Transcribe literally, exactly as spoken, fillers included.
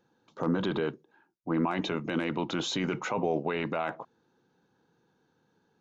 permitted it, we might have been able to see the trouble way back